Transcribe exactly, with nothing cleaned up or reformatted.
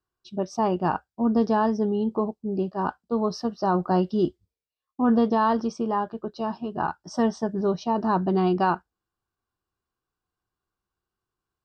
बरसाएगा और दजाल ज़मीन को हुक्म देगा तो वो सब्ज़ा उगाएगी और दजाल जिस इलाके को चाहेगा सरसब्ज़ व शादाब बनाएगा।